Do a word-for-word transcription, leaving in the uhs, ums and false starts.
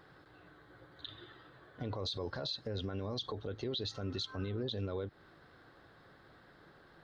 En qualsevol cas, els manuals cooperatius estan disponibles en la web.